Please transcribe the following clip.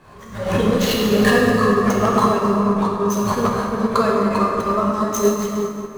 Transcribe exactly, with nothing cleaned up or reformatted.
Tumushimiye kandi ku butumwa twagenewe gukomeza kubaka uburwayi mu Rwanda no hanze y'igihugu.